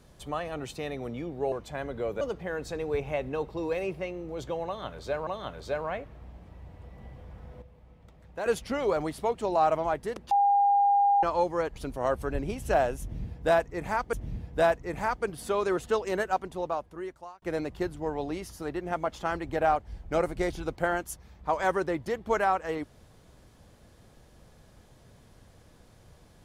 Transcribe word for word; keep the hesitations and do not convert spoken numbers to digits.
It's my understanding when you rolled a time ago that the parents anyway had no clue anything was going on. Is that on? Is that right? That is true, and we spoke to a lot of them. I did over at for Hartford, and he says that it happened that it happened so they were still in it up until about three o'clock, and then the kids were released, so they didn't have much time to get out notification to the parents. However, they did put out a